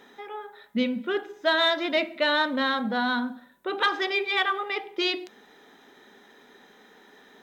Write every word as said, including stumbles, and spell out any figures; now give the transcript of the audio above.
din puzzaggi de Canada, poi passa riviera, mo metti